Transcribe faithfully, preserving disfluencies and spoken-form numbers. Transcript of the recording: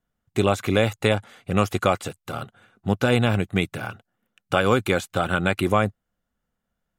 Matti laski lehteä ja nosti katsettaan, mutta ei nähnyt mitään. Tai oikeastaan hän näki vain